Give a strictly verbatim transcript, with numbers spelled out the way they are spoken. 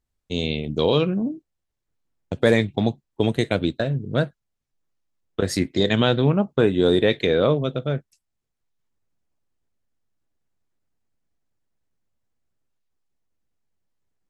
Eh, dos, ¿no? Esperen, ¿cómo, cómo que capital? What? Pues si tiene más de uno, pues yo diría que dos, what the fuck.